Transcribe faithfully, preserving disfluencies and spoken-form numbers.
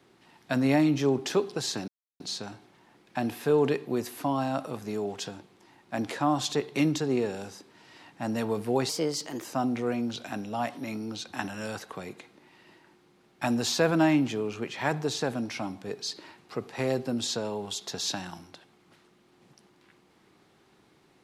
And the angel took the censer and filled it with fire of the altar and cast it into the earth, and there were voices and thunderings and lightnings and an earthquake. And the seven angels which had the seven trumpets prepared themselves to sound.